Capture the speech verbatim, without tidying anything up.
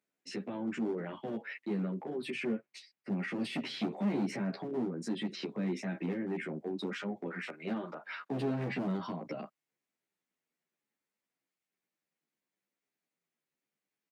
一些帮助，然后也能够就是怎么说去体会一下，通过文字去体会一下别人的这种工作生活是什么样的，我觉得还是蛮好的。